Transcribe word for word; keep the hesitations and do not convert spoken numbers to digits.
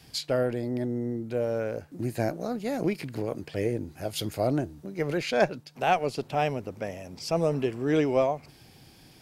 starting, and uh, we thought, well, yeah, we could go out and play and have some fun, and we'll give it a shot. That was the time of the band. Some of them did really well.